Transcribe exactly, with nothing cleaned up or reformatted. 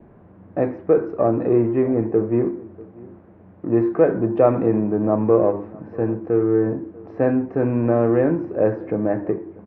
Experts on ageing interviewed described the jump in the number of centenarians as dramatic.